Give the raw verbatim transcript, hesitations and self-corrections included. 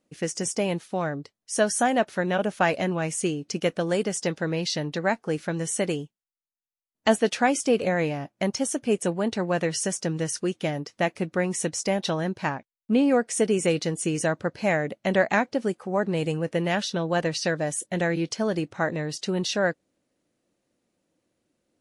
is to stay informed, so sign up for Notify N Y C to get the latest information directly from the city. As the tri-state area anticipates a winter weather system this weekend that could bring substantial impact, New York City's agencies are prepared and are actively coordinating with the National Weather Service and our utility partners to ensure